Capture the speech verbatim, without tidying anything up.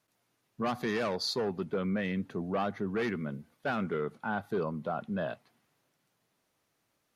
Raphael sold the domain to Roger Raderman, founder of i film dot net.